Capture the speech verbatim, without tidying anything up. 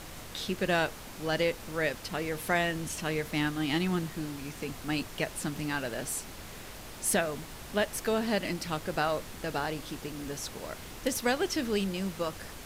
keep it up, let it rip. Tell your friends, tell your family, anyone who you think might get something out of this. So let's go ahead and talk about The Body Keeping the Score. This relatively new book